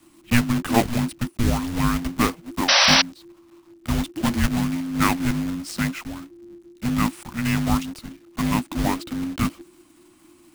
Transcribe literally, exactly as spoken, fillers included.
He'd been caught once before wearing the bat without pants. There was plenty of money now hidden in the sanctuary. Enough for any emergency, enough to last him in death.